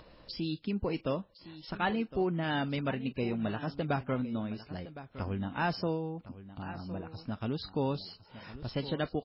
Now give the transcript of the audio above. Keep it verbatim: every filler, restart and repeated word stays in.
Si Kim po ito. Sakali po na may marinig kayong malakas na background noise like tahol ng aso, uh, malakas na kaluskos, pasensya na po